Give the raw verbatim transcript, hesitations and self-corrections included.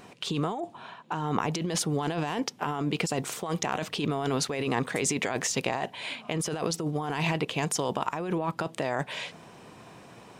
chemo. Um, I did miss one event um, because I'd flunked out of chemo and was waiting on crazy drugs to get. And so that was the one I had to cancel. But I would walk up there